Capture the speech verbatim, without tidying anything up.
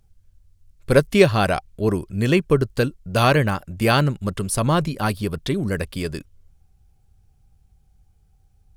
பிரத்யஹாரா ஒரு நிலைப்படுத்தல், தாரணா, தியானம் மற்றும் சமாதி ஆகியவற்றை உள்ளடக்கியது.